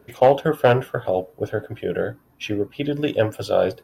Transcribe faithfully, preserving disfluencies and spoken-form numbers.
She called her friend for help with her computer. She repeatedly emphasized